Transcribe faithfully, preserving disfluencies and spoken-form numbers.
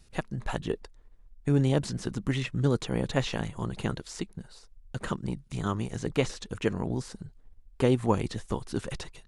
Captain Paget, who in the absence of the British military attaché on account of sickness, accompanied the army as a guest of General Wilson, gave way to thoughts of etiquette.